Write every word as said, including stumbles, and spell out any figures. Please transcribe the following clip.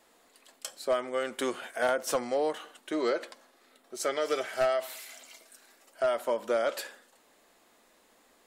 So I'm going to add some more to it. It's another half half of that.